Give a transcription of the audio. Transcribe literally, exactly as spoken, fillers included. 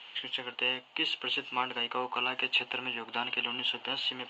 चर्चा करते हैं। किस प्रसिद्ध मांड गायिका को कला के क्षेत्र में योगदान के लिए उन्नीस सौ बयासी में